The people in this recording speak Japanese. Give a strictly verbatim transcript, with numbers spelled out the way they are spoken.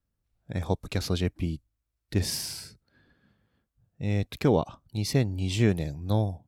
えー、ホップキャスト ジェーピー です。えーと、今日はにせんにじゅうねんの